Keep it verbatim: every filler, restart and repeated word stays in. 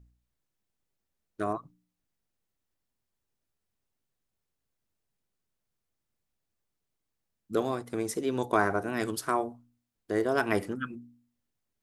Đó. Đúng rồi, thì mình sẽ đi mua quà vào các ngày hôm sau. Đấy, đó là ngày thứ năm.